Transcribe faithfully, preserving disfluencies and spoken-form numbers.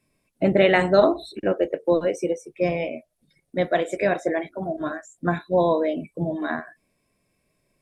Entre las dos, lo que te puedo decir es que me parece que Barcelona es como más, más joven, es como más,